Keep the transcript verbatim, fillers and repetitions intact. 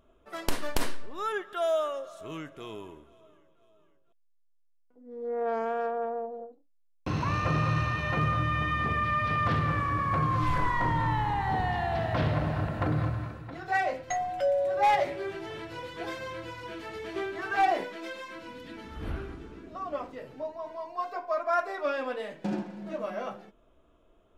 উল্টো সুল্টো। म त बर्बादै भयो भने के भयो?